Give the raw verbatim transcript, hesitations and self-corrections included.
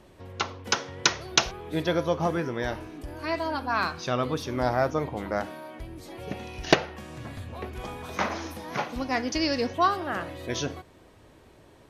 用这个做靠背怎么样？太大了吧？小了不行了，还要钻孔的。怎么感觉这个有点晃啊？没事。